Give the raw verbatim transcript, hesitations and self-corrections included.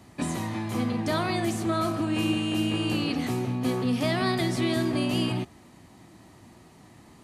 And you don't really smoke weed.